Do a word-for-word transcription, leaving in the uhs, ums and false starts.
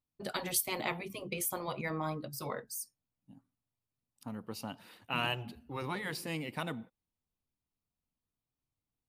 to understand everything based on what your mind absorbs. Yeah, one hundred percent. And with what you're saying, it kind of